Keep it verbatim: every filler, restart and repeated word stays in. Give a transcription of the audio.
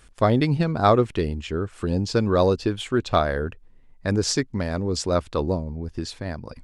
Finding him out of danger, friends and relatives retired, and the sick man was left alone with his family.